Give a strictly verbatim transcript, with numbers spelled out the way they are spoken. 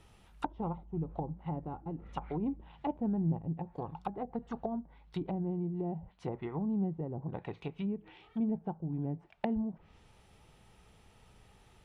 قد شرحت لكم هذا التقويم. أتمنى أن أكون قد أفدتكم. في أمان الله. تابعوني، ما زال هناك الكثير من التقويمات المفيدة.